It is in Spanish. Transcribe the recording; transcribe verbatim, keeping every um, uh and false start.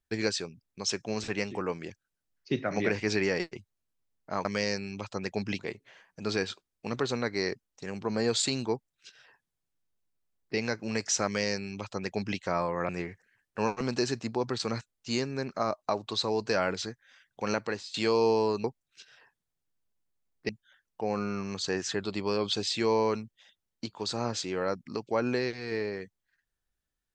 calificación. No sé cómo sería en Sí, Colombia. sí, ¿Cómo crees también. que sería ahí? Ah, también bastante complicado. Entonces, una persona que tiene un promedio cinco tenga un examen bastante complicado, ¿verdad? Y normalmente ese tipo de personas tienden a autosabotearse con la presión, ¿no? de- con, no sé, cierto tipo de obsesión y cosas así, ¿verdad? Lo cual le,